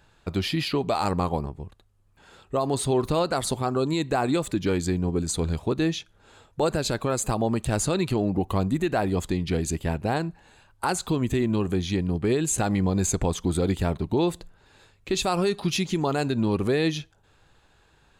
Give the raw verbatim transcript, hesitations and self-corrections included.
و شش رو به ارمغان آورد. راموس هورتا در سخنرانی دریافت جایزه نوبل صلح خودش با تشکر از تمام کسانی که اون رو کاندید دریافت این جایزه کردند، از کمیته نروژی نوبل صمیمانه سپاسگزاری کرد و گفت کشورهای کوچیکی مانند نروژ